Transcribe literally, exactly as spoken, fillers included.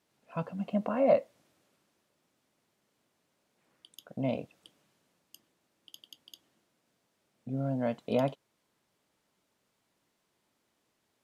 How come I can't buy it? Grenade. You're in red. Yeah, I